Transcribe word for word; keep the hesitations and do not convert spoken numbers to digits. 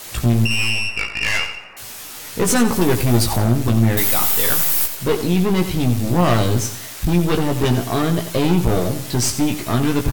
Twin looked at the app. It's unclear if he was home when Mary got there, but even if he was, he would have been unable to speak under the